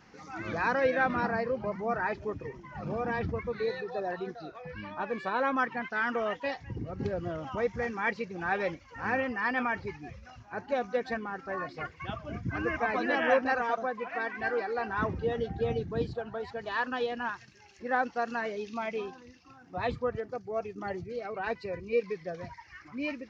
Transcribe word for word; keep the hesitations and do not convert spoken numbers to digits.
ಯಾರೋ ಇರೋ ಮಾರಾಯರು bore ಹಾಯಿಸ್ಕೊಟ್ರು bore ಹಾಯಿಸ್ಕೊಟ್ಟು ಬೇರೆ ಬಿದ್ದವೆ ಎರಡು ಇಂಚು ಅದನ್ನ ಸಾಲ ಮಾಡ್ಕೊಂಡು ತಗೊಂಡು ಹೋಗೋಕ್ಕೆ ಪೈಪ್ ಲೈನ್ ಮಾಡಿಸಿದ್ವಿ ನಾವೇನೆ ನಾವೇ ನಾನೇ ಮಾಡಿಸಿದ್ವಿ ಅದಕ್ಕೆ ಅಬ್ಜೆಕ್ಷನ್ ಮಾಡ್ತಾ ಇದ್ದಾರೆ ಸರ್. ಅದಕ್ಕೆ ಇನ್ನೂ ಮೂರನೇರು ಆಪೋಸಿಟ್ ಪಾರ್ಟ್ನರು ಎಲ್ಲ ನಾವು ಕೇಳಿ ಕೇಳಿ ಬೈಸ್ಕೊಂಡು ಬೈಸ್ಕೊಂಡು ಯಾರನ್ನ ಏನೋ ಇರೋಂಥವ್ರನ್ನ ಇದು ಮಾಡಿ ಹಾಯಿಸ್ಕೊಡ್ರಿ ಅಂತ ಬೋರ್ ಇದು ಮಾಡಿದ್ವಿ. ಅವ್ರು ಹಾಕ್ಸವ್ರು ನೀರು ಬಿದ್ದವೆ ನೀರು ಬಿದ್ದ